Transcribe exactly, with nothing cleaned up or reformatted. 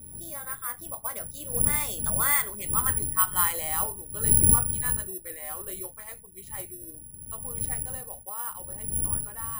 พี่แล้วนะคะพี่บอกว่าเดี๋ยวพี่ดูให้แต่ว่าหนูเห็นว่ามันถึงไทม์ไลน์แล้วหนูก็เลยคิดว่าพี่น่าจะดูไปแล้วเลยยกไปให้คุณวิชัยดูแล้วคุณวิชัยก็เลยบอกว่าเอาไปให้พี่น้อยก็ได้